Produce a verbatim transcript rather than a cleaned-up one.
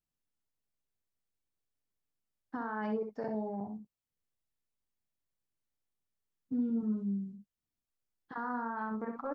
हाँ ये तो है। हम्म। हाँ बिल्कुल